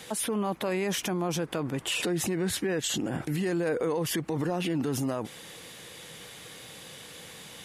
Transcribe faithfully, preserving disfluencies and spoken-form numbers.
No to jeszcze może to być. To jest niebezpieczne. Wiele osób obrażeń doznało.